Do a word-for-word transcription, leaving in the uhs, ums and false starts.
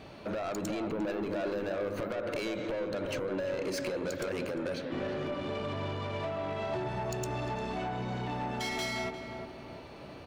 अभी तीन को मैंने निकाल लेना है और फकत एक पाँव तक छोड़ना है इसके अंदर, कढ़ाई के अंदर।